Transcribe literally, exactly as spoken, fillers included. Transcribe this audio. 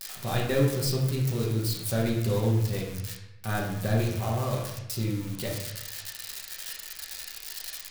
But I know for some people it was very daunting and very hard to get